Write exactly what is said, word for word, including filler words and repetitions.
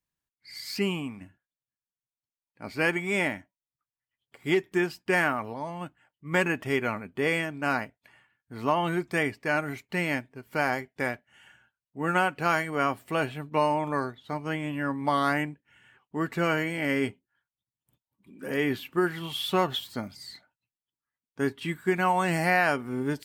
seen. I'll say it again. Get this down. Long, meditate on it day and night. As long as it takes to understand the fact that we're not talking about flesh and bone or something in your mind. We're talking a, a spiritual substance that you can only have if it's